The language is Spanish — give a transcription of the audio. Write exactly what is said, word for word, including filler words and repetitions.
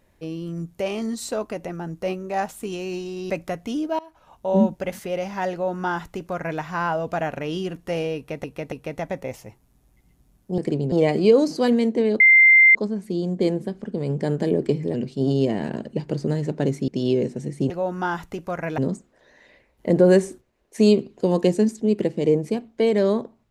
intenso que te mantenga así expectativa o prefieres algo más tipo relajado para reírte? ¿Qué te, qué te, qué te apetece? Una criminal. Mira, yo usualmente veo cosas así intensas porque me encanta lo que es la analogía, las personas desaparecidas, asesinos. Algo más tipo relajado. Entonces, sí, como que esa es mi preferencia, pero